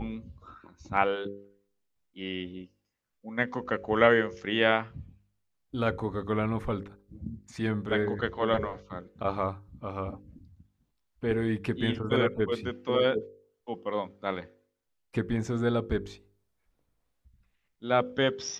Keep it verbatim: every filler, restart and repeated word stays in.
sal y una Coca-Cola bien fría. La Coca-Cola no falta. La Siempre. Coca-Cola no falta. Ajá, ajá. Pero ¿y qué Y piensas de pues la después de Pepsi? todo... Oh, perdón, dale. ¿Qué piensas de la Pepsi? La Pepsi